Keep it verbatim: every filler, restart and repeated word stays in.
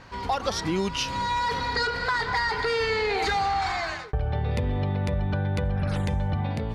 Argus News.